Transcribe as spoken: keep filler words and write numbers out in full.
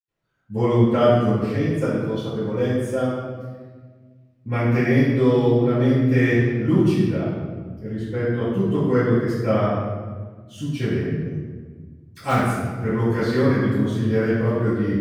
Volontà di conoscenza, di consapevolezza, mantenendo una mente lucida rispetto a tutto quello che sta succedendo. Anzi, per l'occasione vi consiglierei proprio di